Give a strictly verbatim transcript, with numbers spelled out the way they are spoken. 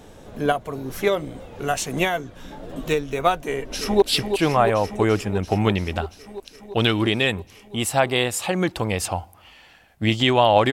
La producción, la señal del debate. 집중하여 보여주는 본문입니다. 오늘 우리는 이삭의 삶을 통해서 위기와 어려움